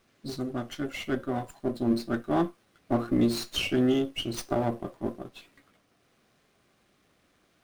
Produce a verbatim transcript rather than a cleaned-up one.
Zobaczywszy go wchodzącego, ochmistrzyni przestała pakować.